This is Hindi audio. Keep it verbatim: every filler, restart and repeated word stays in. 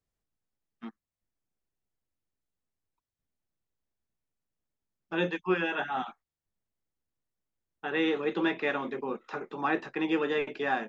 अरे देखो यार, हाँ। अरे वही तो मैं कह रहा हूँ, देखो थक, तुम्हारे थकने की वजह क्या है?